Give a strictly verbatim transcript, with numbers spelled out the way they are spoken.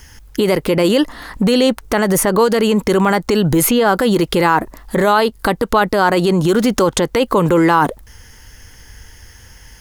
இதற்கிடையில் திலீப் தனது சகோதரியின் திருமணத்தில் பிஸியாக இருக்கிறார். ராய் கட்டுப்பாட்டு அறையின் இறுதி தோற்றத்தை கொண்டுள்ளார்.